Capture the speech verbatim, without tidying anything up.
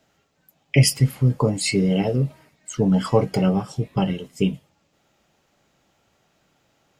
Este fue considerado su mejor trabajo para el cine.